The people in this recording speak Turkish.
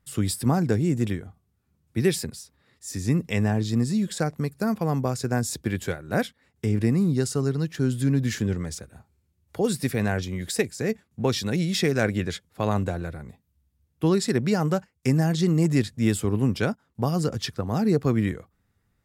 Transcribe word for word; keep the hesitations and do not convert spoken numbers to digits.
suistimal dahi ediliyor. Bilirsiniz, sizin enerjinizi yükseltmekten falan bahseden spiritüeller, evrenin yasalarını çözdüğünü düşünür mesela. Pozitif enerjin yüksekse başına iyi şeyler gelir falan derler hani. Dolayısıyla bir anda enerji nedir diye sorulunca bazı açıklamalar yapabiliyor.